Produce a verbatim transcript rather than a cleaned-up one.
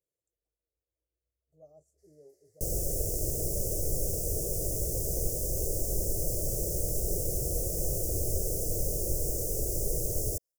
Glass eel is